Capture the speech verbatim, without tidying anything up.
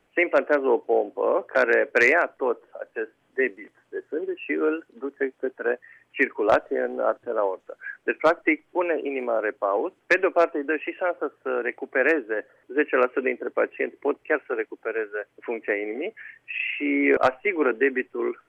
se implantează o pompă care preia tot acest debit de sânge și îl duce către circulație în arteria aortă. Deci, practic, pune inima în repaus. Pe de o parte, îi dă și șansa să recupereze. zece la sută dintre pacienți pot chiar să recupereze funcția inimii și asigură debitul